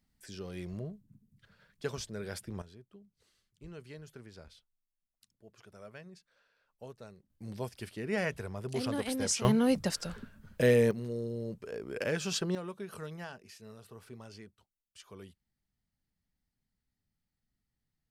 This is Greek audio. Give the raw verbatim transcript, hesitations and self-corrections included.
στη ζωή μου και έχω συνεργαστεί μαζί του είναι ο Ευγένιος Τρεβιζάς. Που όπως καταλαβαίνεις, όταν μου δόθηκε ευκαιρία έτρεμα, δεν μπορούσα Εννο, να το πιστέψω. Εννοείται αυτό. Ε, μου έσωσε μια ολόκληρη χρονιά η συναναστροφή μαζί του, ψυχολογική.